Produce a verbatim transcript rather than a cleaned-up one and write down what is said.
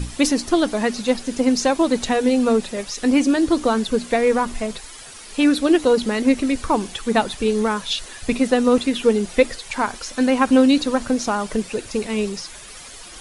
Missus Tulliver had suggested to him several determining motives, and his mental glance was very rapid. He was one of those men who can be prompt without being rash, because their motives run in fixed tracks and they have no need to reconcile conflicting aims.